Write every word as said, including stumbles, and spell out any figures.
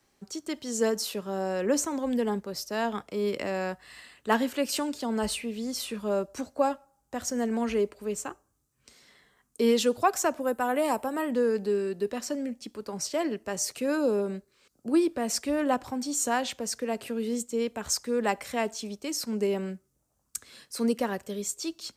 Un petit épisode sur, heu, le syndrome de l'imposteur et heu, la réflexion qui en a suivi sur, heu, pourquoi personnellement j'ai éprouvé ça. Et je crois que ça pourrait parler à pas mal de de de personnes multipotentielles parce que, hem, oui, parce que l'apprentissage, parce que la curiosité, parce que la créativité sont des, hem, sont des caractéristiques